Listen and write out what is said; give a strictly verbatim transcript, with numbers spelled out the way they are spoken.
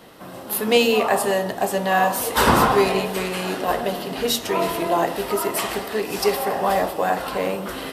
For me, as a, as a nurse, it's really, really like making history, if you like, because it's a completely different way of working.